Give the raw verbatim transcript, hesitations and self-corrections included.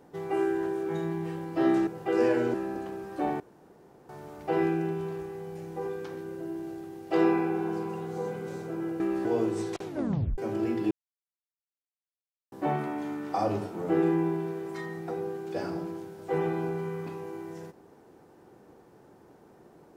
Out of work, down.